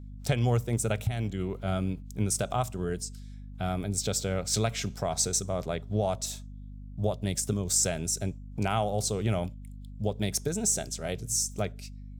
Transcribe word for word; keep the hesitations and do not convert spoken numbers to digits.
ten more things that I can do um, in the step afterwards. Um, and it's just a selection process about like what what makes the most sense. And now also, you know, what makes business sense, right? It's like